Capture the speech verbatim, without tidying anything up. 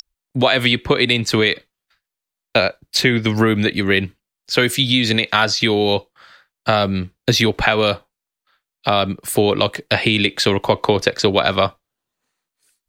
whatever you're putting into it uh, to the room that you're in. So if you're using it as your um, as your power um, for like a Helix or a Quad Cortex or whatever,